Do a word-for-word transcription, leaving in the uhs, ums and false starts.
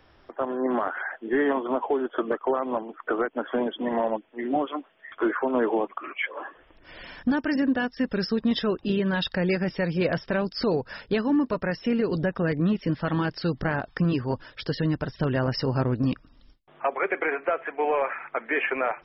Там нема. Де він знаходиться докладно, сказати на сьогоднішній момент не можемо. З телефону його відключено. На прэзентацыі прысутнічаў і наш калега Сергей Астраўцоў. Яго мы папрасілі удакладніць інфармацыю пра кнігу, што сёння прадстаўлялася ў гародні. Аб гэтай прэзентацыі было абвешчана